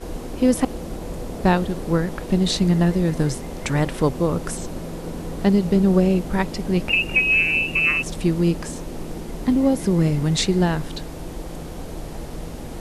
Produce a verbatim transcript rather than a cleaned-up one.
He was out of work finishing another of those dreadful books, and had been away practically the last few weeks, and was away when she left.